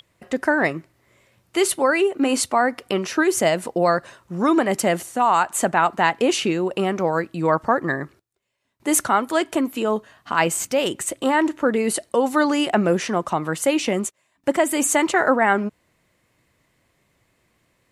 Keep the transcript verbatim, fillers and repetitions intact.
occurring. This worry may spark intrusive or ruminative thoughts about that issue and or your partner. This conflict can feel high stakes and produce overly emotional conversations because they center around